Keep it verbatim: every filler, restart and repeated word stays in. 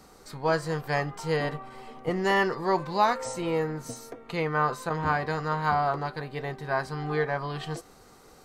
was invented. And then Robloxians came out somehow. I don't know how. I'm not going to get into that. Some weird evolution.